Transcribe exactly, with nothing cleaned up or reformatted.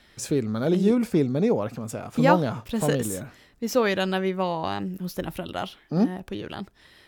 filmen, eller julfilmen i år kan man säga, för ja, många precis. familjer. Vi såg ju den när vi var hos dina föräldrar mm. eh, på julen.